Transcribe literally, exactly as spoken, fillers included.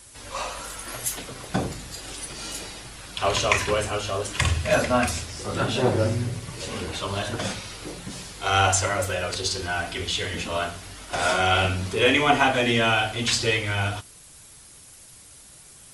How's Charlotte, boys? How's Charlotte? Yeah, it's nice. Well done, Charlotte. Uh, sorry I was late. I was just in uh, giving Sharon your line. Um, did anyone have any uh, interesting... Uh